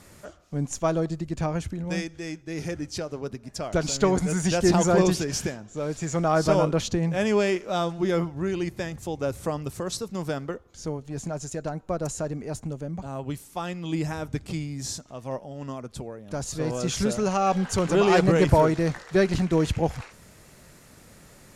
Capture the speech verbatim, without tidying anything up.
Wenn zwei Leute die Gitarre spielen wollen, they, they, they hit each other with the guitars. Dann stoßen I mean, sie sich gegenseitig, weil sie so nah beieinander so, stehen. Anyway, uh, we are really thankful that from the first of November, so wir sind also sehr dankbar, dass seit dem ersten November, uh, we finally have the keys of our own auditorium. Dass wir so jetzt die Schlüssel uh, haben zu unserem really eigenen Gebäude. Wirklich ein Durchbruch.